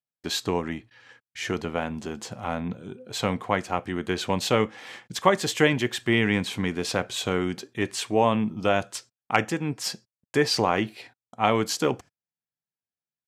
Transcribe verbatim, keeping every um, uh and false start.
the story should have ended, and so I'm quite happy with this one. So it's quite a strange experience for me, this episode. It's one that I didn't dislike. I would still